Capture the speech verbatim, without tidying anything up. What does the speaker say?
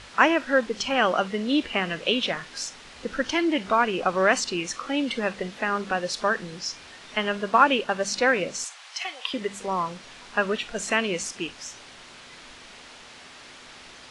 I have heard the tale of the knee-pan of Ajax. The pretended body of Orestes claimed to have been found by the Spartans, and of the body of Asterius, ten cubits long, of which Pausanias speaks.